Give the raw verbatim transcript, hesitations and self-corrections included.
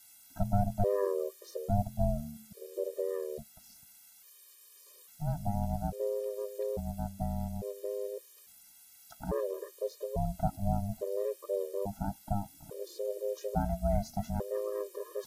Questa volta abbiamo foto. Vale questa, cioè